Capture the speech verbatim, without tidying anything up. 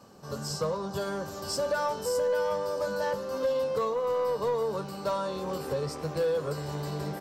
But soldier, sit down, sit down, but let me go, and I will face the daring